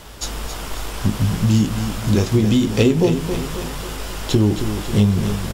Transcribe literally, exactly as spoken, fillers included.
be that we be able to in